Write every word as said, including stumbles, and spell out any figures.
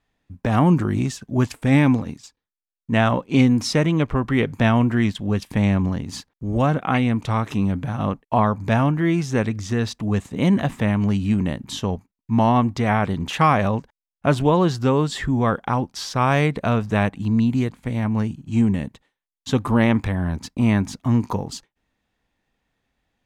boundaries with families. Now, in setting appropriate boundaries with families, what I am talking about are boundaries that exist within a family unit, so mom, dad, and child, as well as those who are outside of that immediate family unit, so grandparents, aunts, uncles.